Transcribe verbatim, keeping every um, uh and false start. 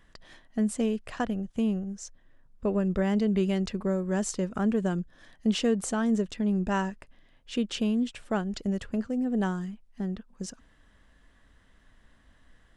and say cutting things, but when Brandon began to grow restive under them and showed signs of turning back, she changed front in the twinkling of an eye and was